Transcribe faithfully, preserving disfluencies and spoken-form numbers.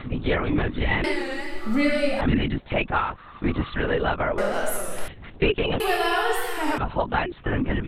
Yeah, we moved in. Really? I mean, they just take off. We just really love our willows. Speaking of willows, I have a whole bunch that I'm going to be